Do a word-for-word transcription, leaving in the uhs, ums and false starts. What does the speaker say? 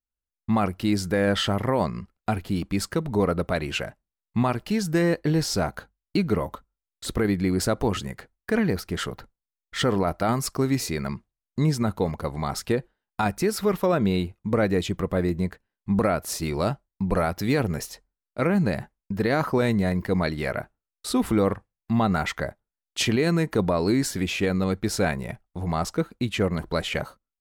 Маркиз де Шаррон, архиепископ города Парижа. Маркиз де Лесак, игрок. Справедливый сапожник, королевский шут. Шарлатан с клавесином. Незнакомка в маске. Отец Варфоломей, бродячий проповедник. Брат Сила, брат Верность. Рене, дряхлая нянька Мольера. Суфлер, монашка. Члены кабалы священного писания в масках и черных плащах.